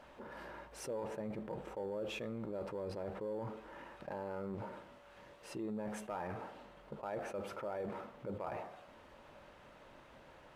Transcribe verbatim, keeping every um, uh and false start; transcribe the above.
So thank you for watching. That was iPro, and see you next time. Like, subscribe, goodbye.